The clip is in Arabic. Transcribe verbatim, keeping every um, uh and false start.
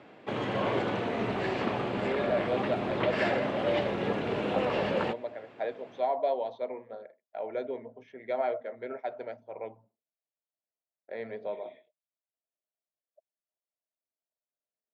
هم كانت حالتهم صعبة وأصرّوا إن أولادهم يخشوا الجامعة ويكمّلوا لحد ما يتخرّجوا. فاهمني طبعًا.